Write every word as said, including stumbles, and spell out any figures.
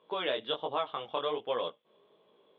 কৈ ৰাজ্যসভাৰ সাংসদৰ ওপৰত